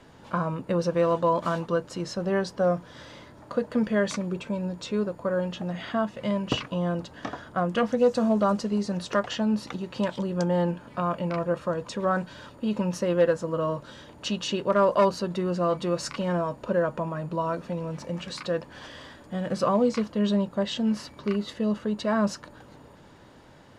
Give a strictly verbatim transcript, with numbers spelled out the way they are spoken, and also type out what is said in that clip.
um, it was available on Blitsy. So there's the quick comparison between the two, the quarter inch and the half inch. And um, don't forget to hold on to these instructions. You can't leave them in uh, in order for it to run, but you can save it as a little cheat sheet. What I'll also do is I'll do a scan and I'll put it up on my blog if anyone's interested. And as always, if there's any questions, please feel free to ask.